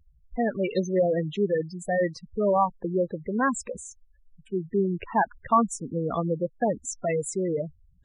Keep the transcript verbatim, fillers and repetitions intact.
Apparently Israel and Judah decided to throw off the yoke of Damascus, which was being kept constantly on the defense by Assyria.